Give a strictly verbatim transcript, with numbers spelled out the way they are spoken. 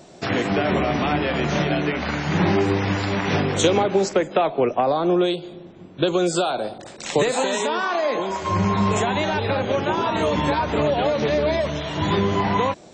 Spectacolul mare rețină de... Cel mai bun spectacol al anului de vânzare. De vânzare! Gianina Carbonaro, Teatru Odeon!